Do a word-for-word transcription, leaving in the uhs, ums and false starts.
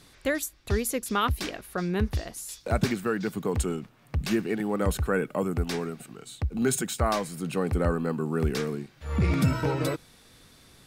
There's three six Mafia from Memphis. I think it's very difficult to give anyone else credit other than Lord Infamous. Mystic Styles is the joint that I remember really early.